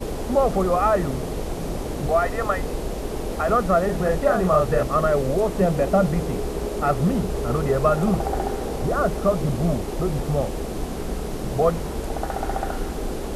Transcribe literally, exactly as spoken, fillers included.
More for your eye, but I did my. I don't challenge plenty animals them, and I walk them better beating. As me, I know they ever do. The ants caught the bull, not the small. But